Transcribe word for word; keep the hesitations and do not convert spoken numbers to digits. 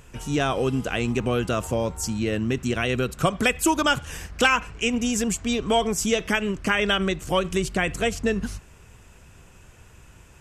Kia und ein Gebolter vorziehen. Mit die Reihe wird komplett zugemacht. Klar, in diesem Spiel morgens hier kann keiner mit Freundlichkeit rechnen.